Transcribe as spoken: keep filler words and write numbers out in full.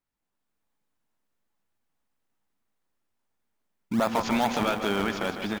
Bah forcément ça va te, oui, ça va te puiser.